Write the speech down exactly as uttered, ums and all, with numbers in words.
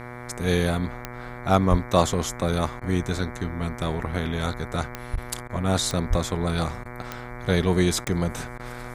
sitten E M, M M-tasosta ja viisikymmentä urheilijaa, ketä on S M-tasolla ja reilu viisikymmentä